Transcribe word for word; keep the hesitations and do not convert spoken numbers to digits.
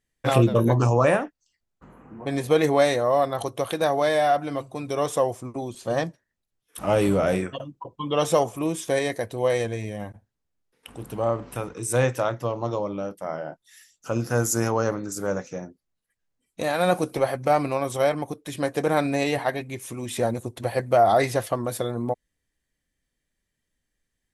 اخر البرمجة هواية. بالنسبه لي هوايه، اه انا كنت واخدها هوايه قبل ما تكون دراسه وفلوس، فاهم؟ ايوه ايوه. قبل ما تكون دراسه وفلوس فهي كانت هوايه ليا يعني. كنت بقى بت... ازاي اتعلمت برمجة ولا تع... خليتها ازاي هواية بالنسبة لك يعني؟ يعني انا كنت بحبها من وانا صغير، ما كنتش معتبرها ان هي حاجه تجيب فلوس، يعني كنت بحب عايز افهم مثلا